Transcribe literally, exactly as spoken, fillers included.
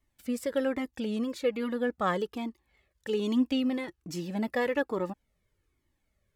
ഓഫീസുകളുടെ ക്ലീനിംഗ് ഷെഡ്യൂളുകൾ പാലിക്കാൻ ക്ലീനിംഗ് ടീമിന് ജീവനക്കാരുടെ കുറവുണ്ട്.